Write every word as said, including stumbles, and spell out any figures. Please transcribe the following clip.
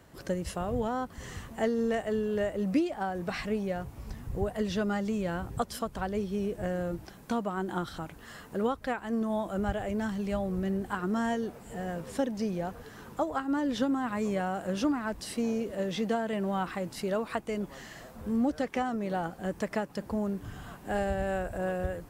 مختلفة، والبيئة البحرية والجمالية أضفت عليه طابعا آخر. الواقع أنه ما رأيناه اليوم من أعمال فردية أو أعمال جماعية جمعت في جدار واحد في لوحة متكاملة تكاد تكون